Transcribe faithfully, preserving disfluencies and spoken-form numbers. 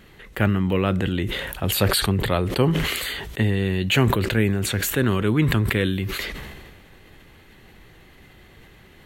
Cannonball Adderley al sax contralto, eh, John Coltrane al sax tenore, Wynton Kelly